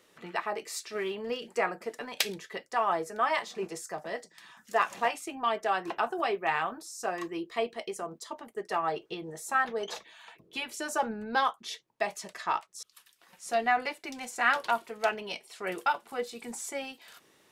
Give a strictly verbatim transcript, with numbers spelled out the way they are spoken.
that had extremely delicate and intricate dies, and I actually discovered that placing my die the other way round, so the paper is on top of the die in the sandwich, gives us a much better cut. So now lifting this out after running it through upwards, you can see